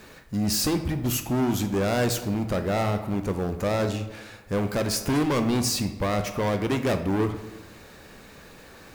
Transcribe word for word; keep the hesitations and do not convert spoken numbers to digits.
e sempre buscou os ideais com muita garra, com muita vontade. É um cara extremamente simpático, é um agregador.